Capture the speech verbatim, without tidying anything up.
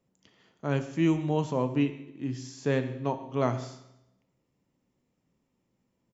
I feel most of it is sand not glass